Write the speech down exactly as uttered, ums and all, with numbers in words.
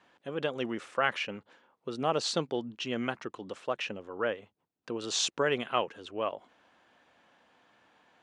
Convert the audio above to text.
Evidently refraction was not a simple geometrical deflection of a ray. There was a spreading out as well.